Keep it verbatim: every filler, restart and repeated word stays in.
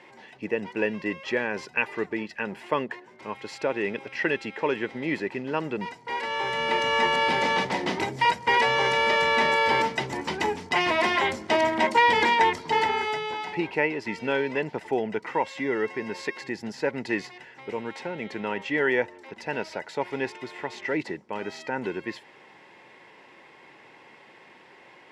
He then blended jazz, Afrobeat and funk after studying at the Trinity College of Music in London. P K, as he's known, then performed across Europe in the sixties and seventies, but on returning to Nigeria, the tenor saxophonist was frustrated by the standard of his